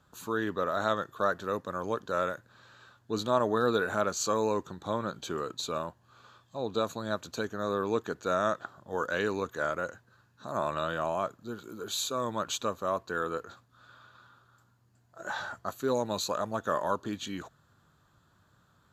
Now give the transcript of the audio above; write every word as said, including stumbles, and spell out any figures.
free, but I haven't cracked it open or looked at it. Was not aware that it had a solo component to it, so I'll definitely have to take another look at that, or a look at it. I don't know, y'all. There's, there's so much stuff out there that I feel almost like I'm like an R P G